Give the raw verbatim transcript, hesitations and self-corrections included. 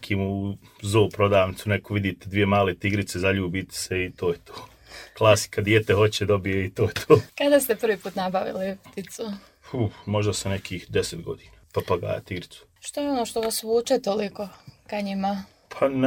u zoo prodavnicu, neko vidite dvije male tigrice, zaljubite se i to je to. Klasika, dijete hoće, dobije i to je to. Kada ste prvi put nabavili pticu? Uf, možda sa nekih deset godina, papagaja, tigricu. Što je ono što vas vuče toliko ka njima? Pa ne